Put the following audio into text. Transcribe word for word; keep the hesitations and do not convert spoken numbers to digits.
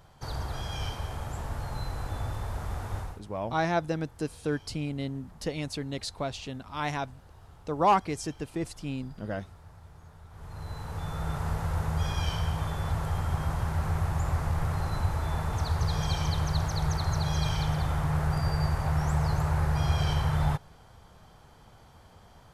as well. I have them at the thirteen, and to answer Nick's question, I have the Rockets at the fifteen. Okay.